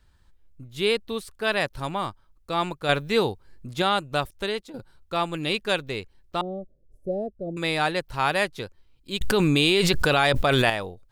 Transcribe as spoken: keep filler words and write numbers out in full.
जे तुस घरै थमां कम्म करदे ओ जां दफतरै च कम्म नेईं करदे, तां सैह्-कम्मै आह्‌ले थाह्‌रै च इक मेज कराए पर लैओ।